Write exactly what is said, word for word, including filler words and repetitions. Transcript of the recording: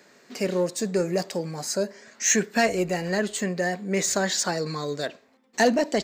terrorçu dövlət olması şübhə edənlər üçün də mesaj sayılmalıdır. Əlbəttə